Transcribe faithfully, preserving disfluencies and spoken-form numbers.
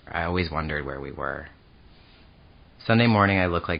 I always wondered where we were. Sunday morning I looked like